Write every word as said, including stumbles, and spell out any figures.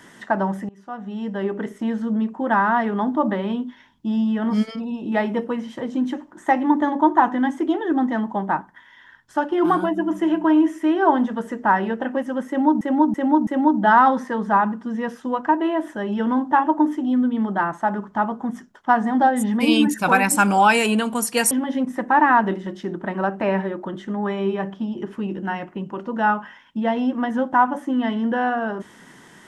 cada um seguir sua vida, eu preciso me curar, eu não tô bem, e eu não Hum, sei, e aí depois a gente segue mantendo contato, e nós seguimos mantendo contato. Só que uma ah, coisa é você reconhecer onde você está, e outra coisa é você mudar, você mudar, você mudar, você mudar os seus hábitos e a sua cabeça. E eu não estava conseguindo me mudar, sabe? Eu estava fazendo as sim, mesmas estava coisas, nessa noia e não conseguia. mesmo a gente separado. Ele já tinha ido para Inglaterra, eu continuei aqui, eu fui na época em Portugal. E aí, mas eu estava assim, ainda